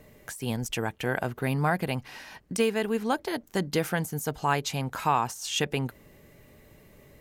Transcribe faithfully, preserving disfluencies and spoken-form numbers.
C N's Director of Grain Marketing. David, we've looked at the difference in supply chain costs shipping